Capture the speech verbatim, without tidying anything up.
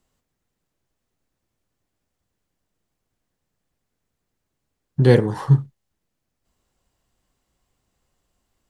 Duermo.